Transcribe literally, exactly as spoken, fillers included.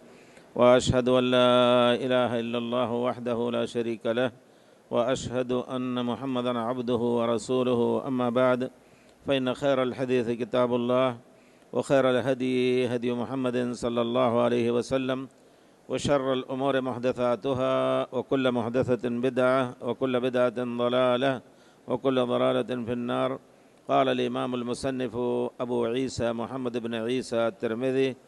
وأشهد أن لا إله إلا الله وحده لا شريك له وأشهد أن محمدا عبده ورسوله أما بعد فإن خير الحديث كتاب الله وخير الهدي هدي محمد صلى الله عليه وسلم وشر الأمور محدثاتها وكل محدثة بدعة وكل بدعة ضلالة وكل ضلالة في النار. قال الإمام المصنف أبو عيسى محمد بن عيسى الترمذي